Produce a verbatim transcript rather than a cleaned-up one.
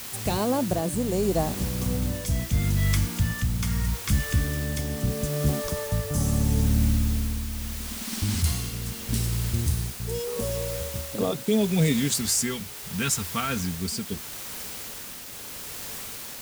Escala brasileira. Ela tem algum registro seu dessa fase? Você tocou?